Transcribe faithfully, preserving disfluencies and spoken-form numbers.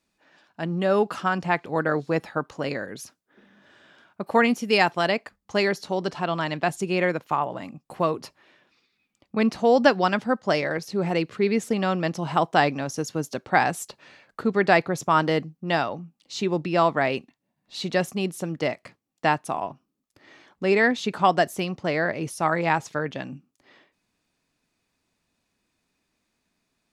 a no-contact order with her players. According to The Athletic, players told the Title nine investigator the following, quote, "When told that one of her players who had a previously known mental health diagnosis was depressed, Cooper Dyke responded, 'No, she will be all right. She just needs some dick. That's all.' Later, she called that same player a sorry-ass virgin."